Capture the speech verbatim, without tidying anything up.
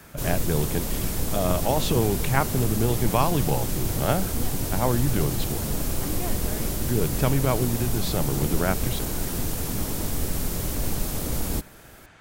at Millikin. Uh, also, captain of the Millikin volleyball team, huh? Yeah. How are you doing this morning? I'm good. Good. Tell me about what you did this summer with the Raptor Center.